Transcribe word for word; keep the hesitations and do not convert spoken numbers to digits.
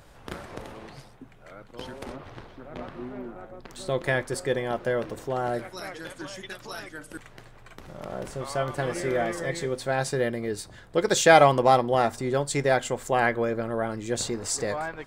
Snow Cactus getting out there with the flag. Uh, so seven Tennessee guys. Actually, what's fascinating is look at the shadow on the bottom left. You don't see the actual flag waving around. You just see the stick.